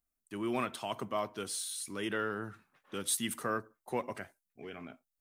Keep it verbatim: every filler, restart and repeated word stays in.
Do we want to talk about the Slater, the Steve Kerr quote? Okay, we'll wait on that.